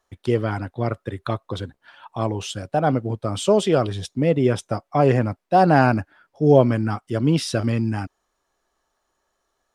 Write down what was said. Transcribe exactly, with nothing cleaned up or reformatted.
keväänä kvartteri kakkosen alussa. Ja tänään me puhutaan sosiaalisesta mediasta, aiheena tänään, huomenna ja missä mennään.